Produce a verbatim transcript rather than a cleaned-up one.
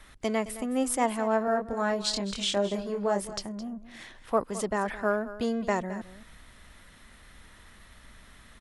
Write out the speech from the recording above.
The next thing they said, however, obliged him to show that he was attending, for it was about her being better.